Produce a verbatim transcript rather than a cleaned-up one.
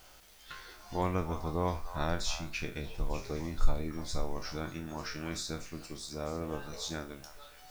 والا بخدا هرچی که اعتقاد دارین خرید و سوار شدن این ماشینای صفر و جست و ضرر بساطچی نداره